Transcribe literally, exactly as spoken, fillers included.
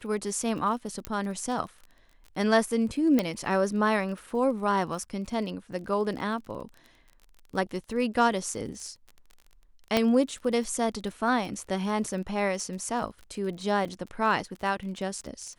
towards the same office upon herself. In less than two minutes I was miring four rivals contending for the golden apple, like the three goddesses, and which would have set at defiance the handsome Paris himself to adjudge the prize without injustice.